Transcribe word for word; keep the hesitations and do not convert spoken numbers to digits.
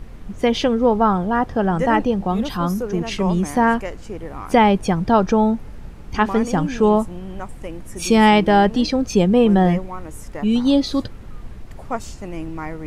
在圣若望拉特朗大殿广场主持弥撒。在讲道中，他分享说：“亲爱的弟兄姐妹们，与耶稣